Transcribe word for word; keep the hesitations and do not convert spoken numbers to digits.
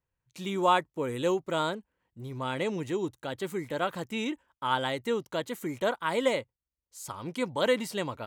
इतली वाट पळयले उपरांत निमाणें म्हज्या उदकाच्या फिल्टराखातीर आलायते उदकाचें फिल्टर आयलें. सामकें बरें दिसलें म्हाका.